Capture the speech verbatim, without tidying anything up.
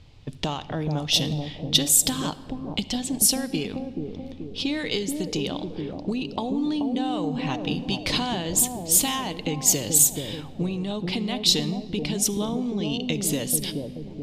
thought or emotion. Just stop. It doesn't serve you. Here is the deal. We only know happy because sad exists. We know connection because lonely exists.